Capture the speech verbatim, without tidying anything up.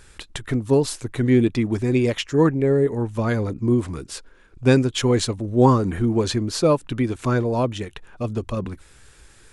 to convulse the community with any extraordinary or violent movements than the choice of one who was himself to be the final object of the public